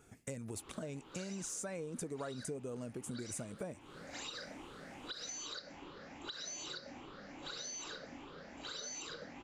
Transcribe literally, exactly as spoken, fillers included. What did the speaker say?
and was playing insane, took it right into the Olympics and did the same thing.